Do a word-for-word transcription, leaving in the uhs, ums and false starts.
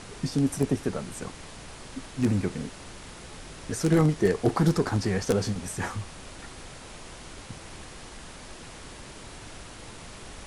一緒に連れてきてたんですよ、郵便局に。でそれを見て送ると勘違いしたらしいんですよ。